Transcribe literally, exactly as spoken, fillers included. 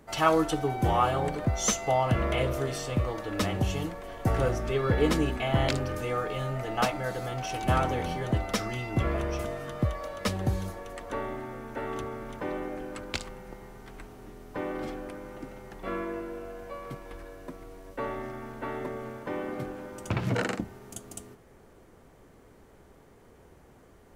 Towers of the Wild spawn in every single dimension, because they were in the end, they were in the Nightmare dimension, now they're here in the Dream dimension.